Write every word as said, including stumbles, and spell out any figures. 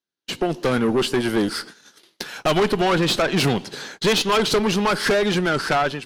Espontâneo, eu gostei de ver isso. É muito bom a gente estar junto. Gente, nós estamos numa série de mensagens